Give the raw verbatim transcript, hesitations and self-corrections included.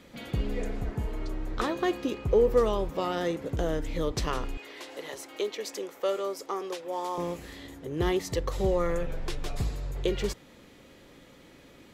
I like the overall vibe of Hilltop. It has interesting photos on the wall, a nice decor, interesting